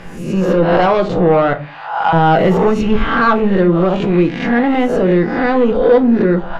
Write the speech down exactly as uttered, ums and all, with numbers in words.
so Bellator uh, is going to be having their Rush Week tournament, so they're currently holding their